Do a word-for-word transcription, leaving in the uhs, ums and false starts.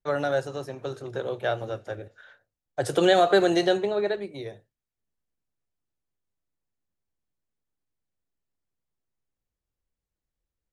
वरना वैसे तो सिंपल चलते रहो, क्या मजा आता है। अच्छा, तुमने वहां पे बंजी जंपिंग वगैरह भी की है?